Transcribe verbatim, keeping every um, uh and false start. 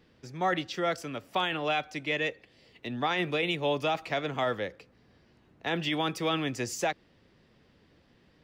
As Marty Truex on the final lap to get it, and Ryan Blaney holds off Kevin Harvick. M G one twenty-one wins his second.